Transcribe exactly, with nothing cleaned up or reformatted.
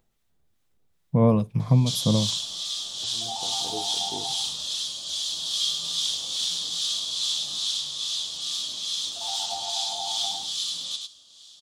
غلط، محمد صلاح. محمد صلاح عليه التدبير.